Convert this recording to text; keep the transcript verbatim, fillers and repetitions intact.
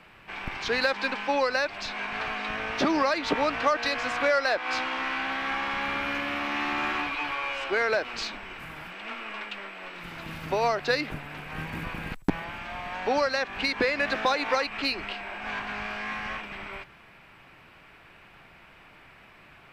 Three left into four left. Two right, one thirty into square left. Square left. forty. Four left, keep in into five right kink.